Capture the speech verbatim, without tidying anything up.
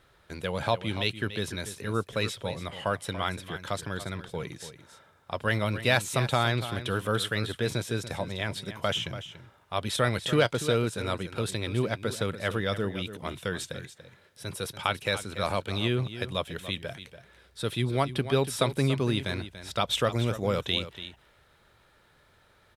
and they will help you make your business irreplaceable in the hearts and minds of your customers and employees. I'll bring on guests sometimes from a diverse range of businesses to help me answer the question. I'll be starting with two episodes, and I'll be posting a new episode every other week on Thursday. Since this podcast is about helping you, I'd love your feedback. So if you want to build something you believe in, stop struggling with loyalty,